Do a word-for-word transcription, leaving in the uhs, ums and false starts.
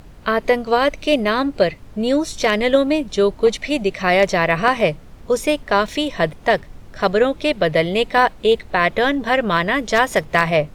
आतंकवाद के नाम पर न्यूज़ चैनलों में जो कुछ भी दिखाया जा रहा है, उसे काफी हद तक खबरों के बदलने का एक पैटर्न भर माना जा सकता है।